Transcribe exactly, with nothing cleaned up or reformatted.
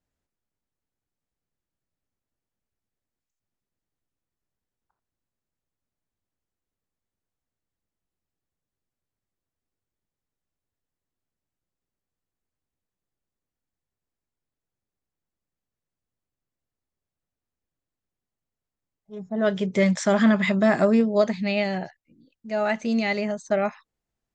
هي حلوة جدا، صراحة أنا بحبها قوي، وواضح إن هي جوعتيني عليها الصراحة.